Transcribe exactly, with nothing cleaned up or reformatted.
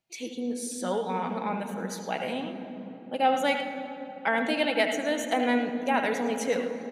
taking so long on the first wedding. Like, I was like, aren't they gonna get to this? And then, yeah, there's only two.